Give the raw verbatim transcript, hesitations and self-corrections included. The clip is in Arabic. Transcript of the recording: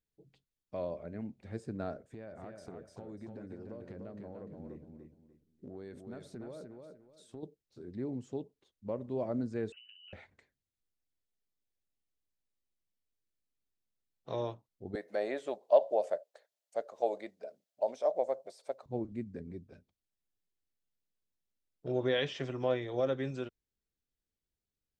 اه عينيهم تحس انها فيها عكس قوي جدا للاضاءه، كانها منوره بالليل. وفي نفس الوقت صوت ليهم صوت برضو عامل زي صوت الضحك. اه. وبيتميزوا بأقوى فك، فك قوي جدا، هو مش أقوى فك بس فك قوي جدا جدا. وما بيعيش في المية ولا بينزل.